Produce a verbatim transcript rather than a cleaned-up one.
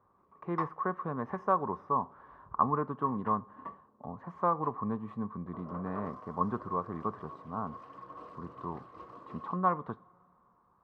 케이비에스 쿨 에프엠의 새싹으로서 아무래도 좀 이런 어, 새싹으로 보내주시는 분들이 눈에 이렇게 먼저 들어와서 읽어드렸지만 우리 또 지금 첫날부터